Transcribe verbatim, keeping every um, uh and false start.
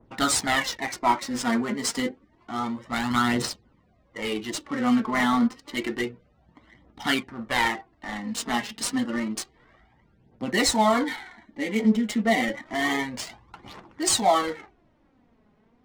does smash Xboxes. I witnessed it um, with my own eyes. They just put it on the ground, take a big pipe or bat, and smash it to smithereens. But this one, they didn't do too bad. And this one,